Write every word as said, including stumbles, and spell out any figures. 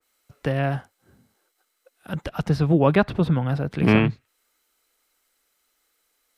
att det, att, att det är så vågat på så många sätt liksom. Mm.